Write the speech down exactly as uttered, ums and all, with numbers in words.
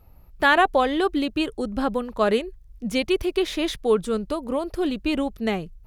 তাঁরা পল্লব লিপির উদ্ভাবন করেন, যেটি থেকে শেষ পর্যন্ত গ্রন্থলিপি রূপ নেয়।